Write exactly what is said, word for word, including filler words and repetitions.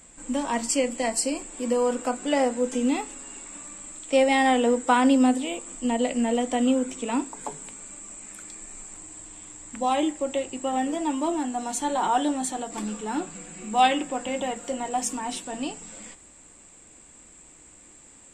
இதோ அரைச்சி எடுத்தாச்சு. இதை ஒரு கப்பில் ஊற்றின்னு தேவையான அளவு பானி மாதிரி நல்ல நல்லா தண்ணி ஊற்றிக்கலாம். பாயில்டு பொட்டே இப்போ வந்து நம்ம அந்த மசாலா ஆலு மசாலா பண்ணிக்கலாம். பாயில்டு பொட்டேட்டோ எடுத்து நல்லா ஸ்மாஷ் பண்ணி